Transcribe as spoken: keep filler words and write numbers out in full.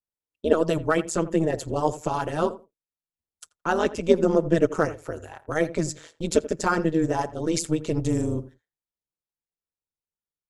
you know, they write something that's well thought out, I like to give them a bit of credit for that, right? Because you took the time to do that. The least we can do